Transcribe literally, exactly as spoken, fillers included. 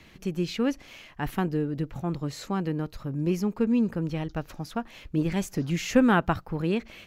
des choses afin de, de prendre soin de notre maison commune, comme dirait le pape François, mais il reste du chemin à parcourir.